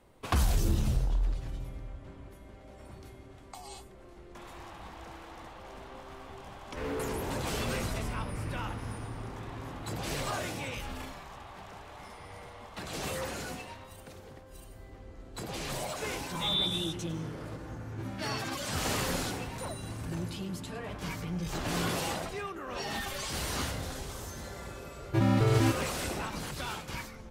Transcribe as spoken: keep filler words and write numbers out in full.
Funeral!